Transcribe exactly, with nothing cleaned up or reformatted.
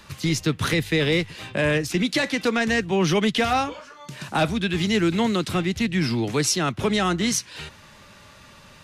Artiste préféré. Euh, c'est Mika qui est aux manettes. Bonjour Mika. Bonjour. À vous de deviner le nom de notre invité du jour. Voici un premier indice.